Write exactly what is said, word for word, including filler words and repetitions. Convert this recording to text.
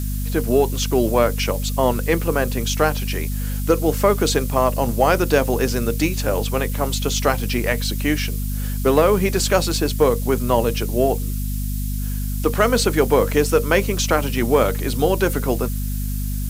Wharton School workshops on implementing strategy that will focus in part on why the devil is in the details when it comes to strategy execution. Below, he discusses his book With Knowledge at Wharton. The premise of your book is that making strategy work is more difficult than